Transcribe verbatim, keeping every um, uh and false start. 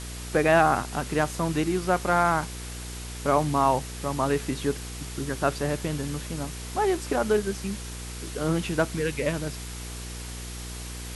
pegar a, a criação dele e usar pra, pra o mal, pra o malefício, que já acaba se arrependendo no final. Imagina os criadores assim, antes da Primeira Guerra, né?